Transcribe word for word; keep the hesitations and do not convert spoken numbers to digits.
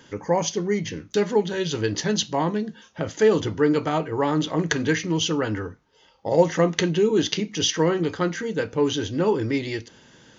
across the region. Several days of intense bombing have failed to bring about Iran's unconditional surrender. All Trump can do is keep destroying a country that poses no immediate